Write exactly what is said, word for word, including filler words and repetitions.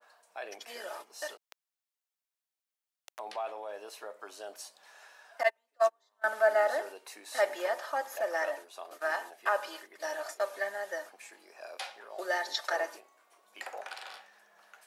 I didn't care how the system. Oh, by the way, this represents manbalari tabiat hodisalari va obyektlari hisoblanadi. Ular chiqaradigan